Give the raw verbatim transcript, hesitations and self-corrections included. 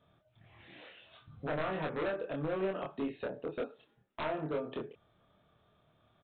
When I have read a million of these sentences, I am going to